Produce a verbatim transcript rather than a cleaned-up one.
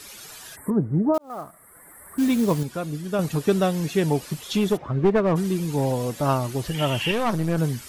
그러면 누가 흘린 겁니까? 민주당 접견 당시에 뭐 구치소 관계자가 흘린 거다고 생각하세요? 아니면은